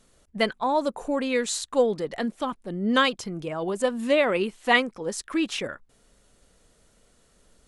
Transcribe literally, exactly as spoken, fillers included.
Then all the courtiers scolded and thought the nightingale was a very thankless creature.